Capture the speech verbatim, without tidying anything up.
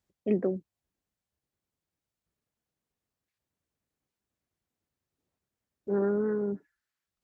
El Doom. Ah.